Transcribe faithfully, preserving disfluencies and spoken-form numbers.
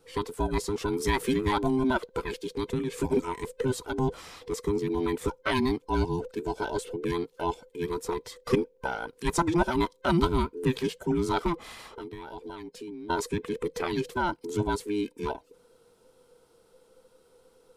Ich hatte vorgestern schon sehr viel Werbung gemacht, berechtigt natürlich für unser F Plus Abo. Das können Sie im Moment für einen Euro die Woche ausprobieren, auch jederzeit kündbar. Jetzt habe ich noch eine andere wirklich coole Sache, an der auch mein Team maßgeblich beteiligt war. Sowas wie, ja,